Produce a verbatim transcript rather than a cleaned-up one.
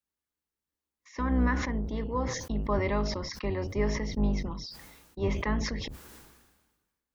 Son más antiguos y poderosos que los dioses mismos, y están sujetos